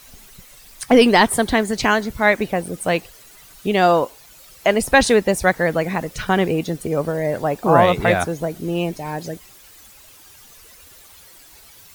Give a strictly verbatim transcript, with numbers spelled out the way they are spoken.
I think that's sometimes the challenging part, because it's like, you know, and especially with this record, like I had a ton of agency over it. Like all right, the parts yeah. was like me and Dad, like